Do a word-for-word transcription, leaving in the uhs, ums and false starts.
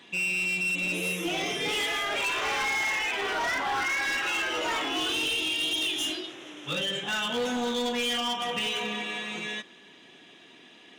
قل أعوذ برب